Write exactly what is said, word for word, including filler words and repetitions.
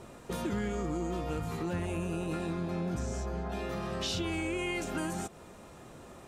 through the flames. She's the